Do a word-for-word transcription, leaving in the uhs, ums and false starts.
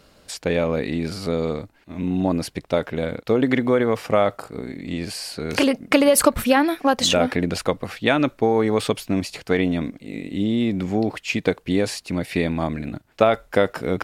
состояла из моноспектакля Толи Григорьева «Фрак», из... «Калейдоскопов Яна» Латышева. Да, «Калейдоскопов Яна» по его собственным стихотворениям и двух читок пьес Тимофея Мамлина. Так как к